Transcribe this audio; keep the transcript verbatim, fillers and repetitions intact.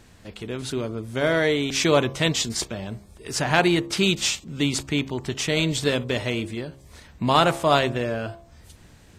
Executives who have a very short attention span. So how do you teach these people to change their behavior, modify their